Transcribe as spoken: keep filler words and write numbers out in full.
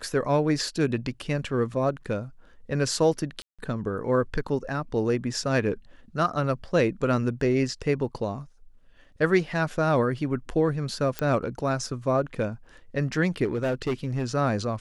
there always stood a decanter of vodka, and a salted cucumber or a pickled apple lay beside it, not on a plate but on the baize tablecloth. Every half hour he would pour himself out a glass of vodka and drink it without taking his eyes off